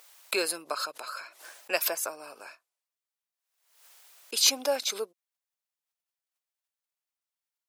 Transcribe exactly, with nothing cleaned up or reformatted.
Gözüm baxa-baxa, nəfəs ala-ala. İçimdə açılıb